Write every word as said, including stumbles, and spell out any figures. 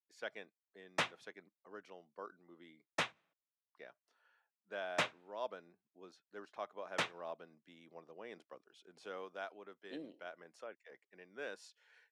second in the second original Burton movie, yeah, that Robin was, there was talk about having Robin be one of the Wayans brothers. And so that would have been mm. Batman's sidekick. And in this,